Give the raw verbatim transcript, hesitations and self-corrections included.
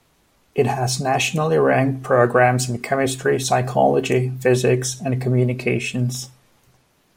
It has nationally ranked programs in chemistry, psychology, physics, and communications.